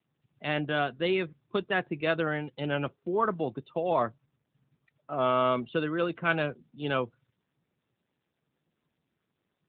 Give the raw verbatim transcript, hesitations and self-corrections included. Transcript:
And uh, they have put that together in, in an affordable guitar. Um, so they really kind of, you know,